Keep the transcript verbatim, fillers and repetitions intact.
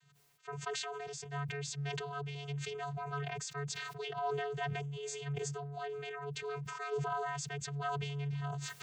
From functional medicine doctors to mental well-being and female hormone experts, we all know that magnesium is the one mineral to improve all aspects of well-being and health.